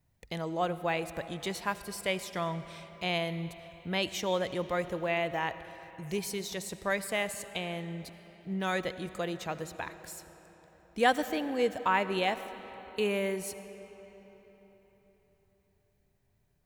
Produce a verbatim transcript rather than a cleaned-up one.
in a lot of ways, but you just have to stay strong and make sure that you're both aware that this is just a process and know that you've got each other's backs. The other thing with I V F is